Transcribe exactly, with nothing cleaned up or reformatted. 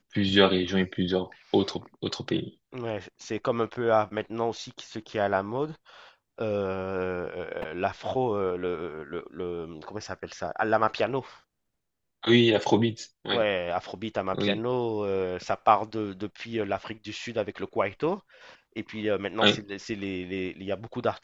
plusieurs régions et plusieurs autres, autres pays. Ouais, c'est comme un peu ah, maintenant aussi qui- ce qui est à la mode, euh, euh, l'afro, euh, le, le, le- comment ça s'appelle ça? Ah, l'amapiano. Oui, Afrobeat, oui, Ouais, Afrobeat, oui, amapiano, euh, ça part de, depuis euh, l'Afrique du Sud avec le Kwaito. Et puis euh, maintenant, oui, c'est, c'est les, les- il y a beaucoup d'artistes